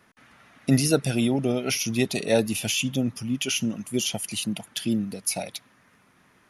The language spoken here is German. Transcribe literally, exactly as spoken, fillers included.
In dieser Periode studierte er die verschiedenen politischen und wirtschaftlichen Doktrinen der Zeit.